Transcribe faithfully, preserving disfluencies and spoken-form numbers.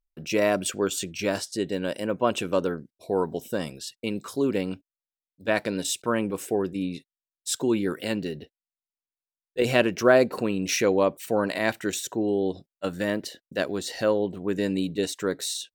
jabs were suggested and a, and a bunch of other horrible things, including back in the spring before the school year ended, they had a drag queen show up for an after-school event that was held within the district's